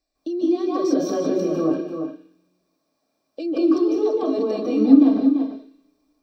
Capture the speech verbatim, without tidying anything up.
y mirando a su alrededor, encontró una puerta en una